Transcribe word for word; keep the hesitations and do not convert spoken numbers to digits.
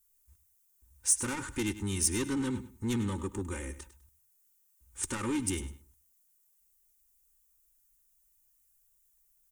Страх перед неизведанным немного пугает. Второй день.